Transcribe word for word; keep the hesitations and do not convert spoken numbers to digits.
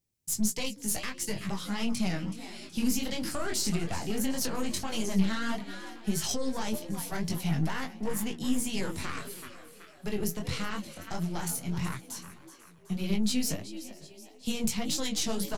mistake, this accident behind him. He was even encouraged to do that. He was in his early twenties and had his whole life in front of him. That was the easier path, but it was the path of less impact, and he didn't choose it. He intentionally chose the